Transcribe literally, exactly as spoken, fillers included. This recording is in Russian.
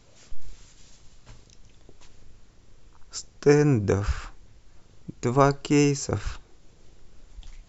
стэндофф два кейсов